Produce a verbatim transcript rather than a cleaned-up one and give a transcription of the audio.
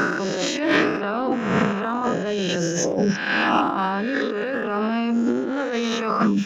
Cielo grama